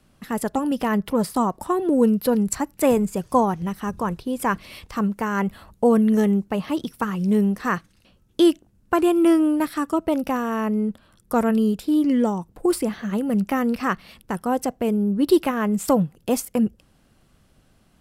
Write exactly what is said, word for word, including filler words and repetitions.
ค่ะจะต้องมีการตรวจสอบข้อมูลจนชัดเจนเสียก่อนนะคะก่อนที่จะทำการโอนเงินไปให้อีกฝ่ายหนึ่งค่ะอีกประเด็นหนึ่งนะคะก็เป็นการกรณีที่หลอกผู้เสียหายเหมือนกันค่ะแต่ก็จะเป็นวิธีการส่ง เอส เอ็ม